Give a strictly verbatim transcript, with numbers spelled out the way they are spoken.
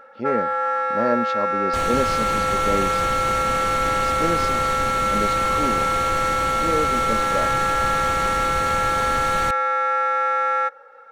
Here, man shall be as innocent as the daisy, as innocent and as cool. Here we think that.